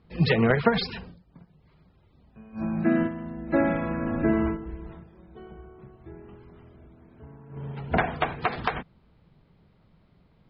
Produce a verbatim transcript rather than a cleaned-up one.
January first.